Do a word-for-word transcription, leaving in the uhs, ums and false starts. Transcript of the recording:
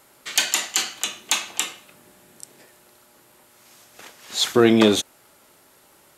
Spring is